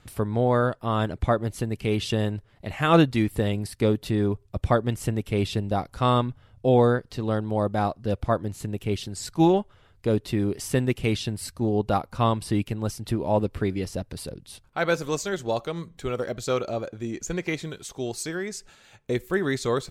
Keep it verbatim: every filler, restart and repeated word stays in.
For more on apartment syndication and how to do things, go to apartment syndication dot com, or to learn more about the Apartment Syndication School, go to syndication school dot com so you can listen to all the previous episodes. Hi, best of listeners. Welcome to another episode of the Syndication School series, a free resource